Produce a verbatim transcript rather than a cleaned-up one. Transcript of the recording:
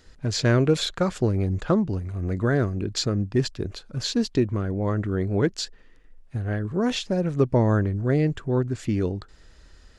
A sound of scuffling and tumbling on the ground at some distance assisted my wandering wits, and I rushed out of the barn and ran toward the field.